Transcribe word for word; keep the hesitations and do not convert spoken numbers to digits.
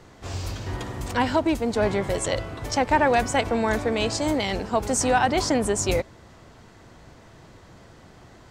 I hope you've enjoyed your visit. Check out our website for more information and hope to see you at auditions this year.